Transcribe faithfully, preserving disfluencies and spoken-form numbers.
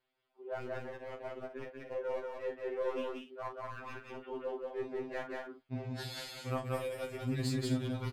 No, no, no,